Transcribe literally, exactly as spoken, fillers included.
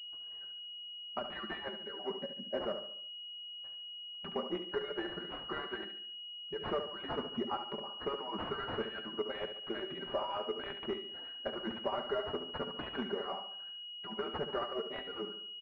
Og det er jo det, han altså, du må ikke gøre det, for hvis du gør det, jamen så er du ligesom de andre. Så er du Cersei, og du er bad, din far er bad king. Altså hvis du bare gør sådan, som de vil gøre, du er nødt til at gøre noget andet,